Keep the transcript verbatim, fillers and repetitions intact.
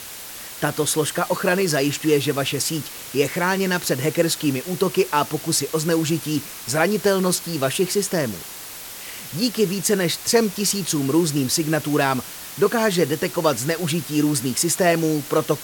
Tato složka ochrany zajišťuje, že vaše síť je chráněna před hackerskými útoky a pokusy o zneužití zranitelností vašich systémů. Díky více než třem tisícům různým signaturám dokáže detekovat zneužití různých systémů, protokolů